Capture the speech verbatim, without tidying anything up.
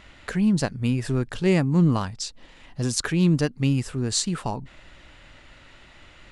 screams at me through a clear moonlight, as it screamed at me through a sea fog.